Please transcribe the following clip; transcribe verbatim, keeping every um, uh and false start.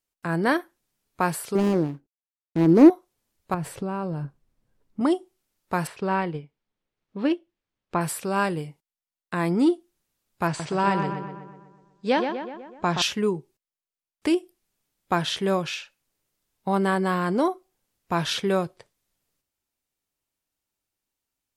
Она послала. Оно послало. Мы послали. Вы послали. Они послали. Я пошлю. Ты пошлешь. Он, она, оно пошлет.